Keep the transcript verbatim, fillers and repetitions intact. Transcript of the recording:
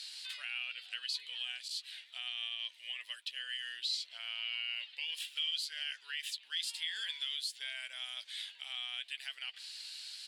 proud of every single last uh, one of our terriers, uh, both those that raced, raced here and those that uh, uh, didn't have an opportunity.